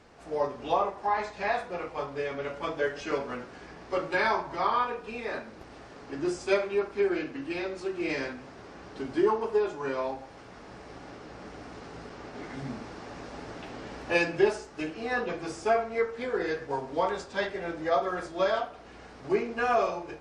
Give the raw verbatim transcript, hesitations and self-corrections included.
For the blood of Christ has been upon them and upon their children. But now God again, in this seven-year period, begins again to deal with Israel. And this, the end of the seven-year period, where one is taken and the other is left, we know that